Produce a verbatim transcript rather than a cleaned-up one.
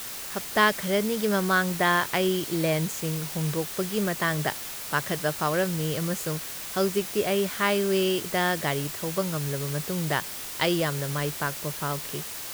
ꯍꯞꯇꯥ ꯈꯔꯅꯤꯒꯤ ꯃꯃꯥꯡꯗ ꯑꯩ ꯂꯦꯟꯁꯤꯡ ꯍꯣꯡꯗꯣꯛꯄꯒꯤ ꯃꯇꯥꯡꯗ ꯄꯥꯈꯠꯄ ꯐꯥꯎꯔꯝꯃꯤ ꯑꯃꯁꯨꯡ ꯍꯧꯖꯤꯛꯇꯤ ꯑꯩ ꯍꯥꯏꯋꯦꯗ ꯒꯥꯔꯤ ꯊꯧꯕ ꯉꯝꯂꯕ ꯃꯇꯨꯡꯗ ꯑꯩ ꯌꯥꯝꯅ ꯃꯥꯏꯄꯥꯛꯄ ꯐꯥꯎꯈꯤ꯫